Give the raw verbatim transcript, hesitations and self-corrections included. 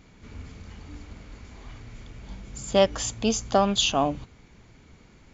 sex pistols show